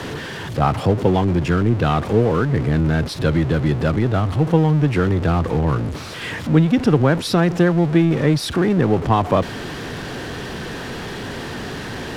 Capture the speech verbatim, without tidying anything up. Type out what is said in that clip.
dot hope along the journey dot org. Again, that's w w w dot hope along the journey dot org. When you get to the website, there will be a screen that will pop up.